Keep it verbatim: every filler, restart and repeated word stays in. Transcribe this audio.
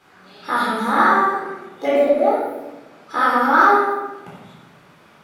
Ha ha ha. Da da da. Ha ha ha.